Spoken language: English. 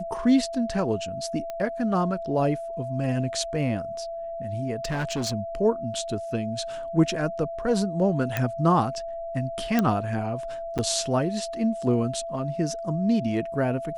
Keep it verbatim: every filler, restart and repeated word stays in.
increased intelligence, the economic life of man expands, and he attaches importance to things which at the present moment have not and cannot have the slightest influence on his immediate gratification.